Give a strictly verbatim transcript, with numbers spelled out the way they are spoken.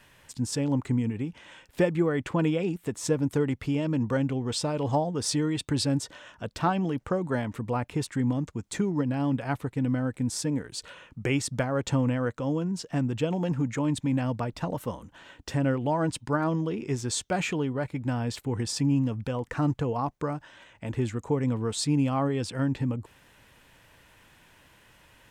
Salem community. February twenty-eighth at seven thirty p.m. in Brendel Recital Hall, the series presents a timely program for Black History Month with two renowned African-American singers, bass baritone Eric Owens and the gentleman who joins me now by telephone. Tenor Lawrence Brownlee is especially recognized for his singing of bel canto opera, and his recording of Rossini arias earned him a